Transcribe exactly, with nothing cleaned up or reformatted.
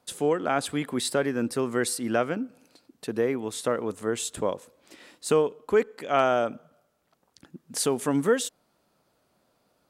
four. Last week we studied until verse eleven. Today we'll start with verse twelve. So quick, uh, so from verse